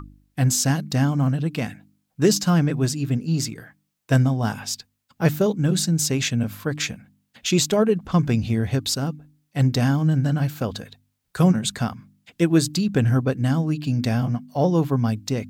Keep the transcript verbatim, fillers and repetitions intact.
and sat down on it again. This time it was even easier than the last. I felt no sensation of friction. She started pumping here, hips up and down, and then I felt it. Connor's cum. It was deep in her but now leaking down all over my dick